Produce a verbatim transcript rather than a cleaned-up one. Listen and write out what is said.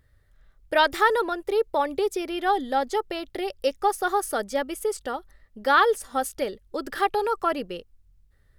ପ୍ରଧାନମନ୍ତ୍ରୀ ପଣ୍ଡିଚେରୀର ଲଜପେଟରେ ଏକଶହ ଶଯ୍ୟା ବିଶିଷ୍ଟ ଗାର୍ଲସ ହଷ୍ଟେଲ ଉଦ୍ଘାଟନ କରିବେ ।